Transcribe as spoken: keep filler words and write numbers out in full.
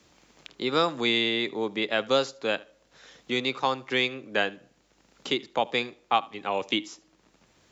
even we would be averse to unicorn drink than kids popping up in our feeds